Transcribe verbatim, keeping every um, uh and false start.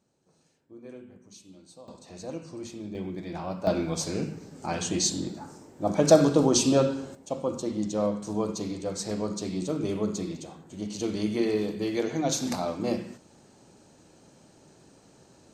은혜를 베푸시면서 제자를 부르시는 내용들이 나왔다는 것을 알 수 있습니다. 그러니까 팔 장부터 보시면 첫 번째 기적, 두 번째 기적, 세 번째 기적, 네 번째 기적 이렇게 기적 네 개, 네 개를 행하신 다음에